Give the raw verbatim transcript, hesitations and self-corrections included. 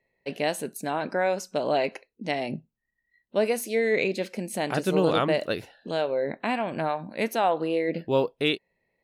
I guess it's not gross, but like, dang. Well, I guess your age of consent is a little I'm, bit like, lower. I don't know. It's all weird. Well, it,